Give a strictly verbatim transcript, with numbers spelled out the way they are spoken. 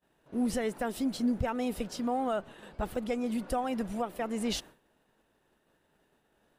Où c'est un film qui nous permet effectivement euh, parfois de gagner du temps et de pouvoir faire des échanges.